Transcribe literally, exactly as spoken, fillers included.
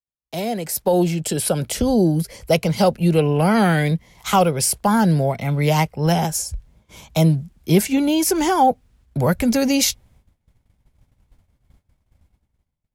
and expose you to some tools that can help you to learn how to respond more and react less. And if you need some help working through these